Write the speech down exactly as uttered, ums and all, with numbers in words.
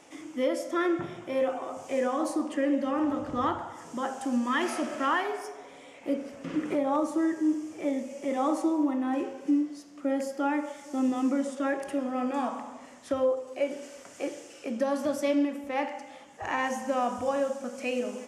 This time it, it also turned on the clock, but to my surprise, it, it, also, it, it also, when I press start, the numbers start to run up. So it, it, it does the same effect as the boiled potato.